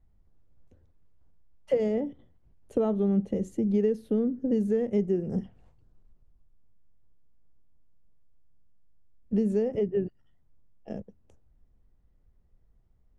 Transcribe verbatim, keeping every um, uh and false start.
T. Trabzon'un T'si. Giresun, Rize, Edirne. Rize, Edirne. Evet.